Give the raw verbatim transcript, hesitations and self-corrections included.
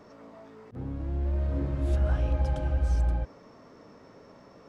Flight test.